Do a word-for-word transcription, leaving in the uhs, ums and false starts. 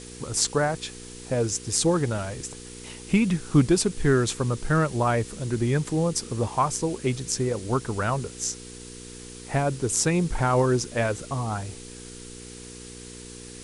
a scratch has disorganized. He who disappears from apparent life under the influence of the hostile agency at work around us had the same powers as I.